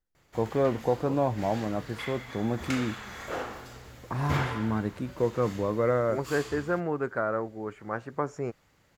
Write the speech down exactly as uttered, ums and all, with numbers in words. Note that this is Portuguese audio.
Coca, coca normal, mano. A pessoa toma que. Ah, Maria, que coca boa. Agora. Com certeza muda, cara, o gosto. Mas, tipo assim.